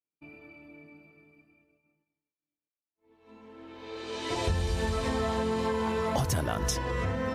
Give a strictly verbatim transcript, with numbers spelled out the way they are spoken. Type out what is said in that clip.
Otterland.